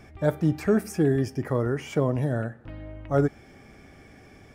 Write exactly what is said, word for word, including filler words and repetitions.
F D Turf Series decoders, shown here, are the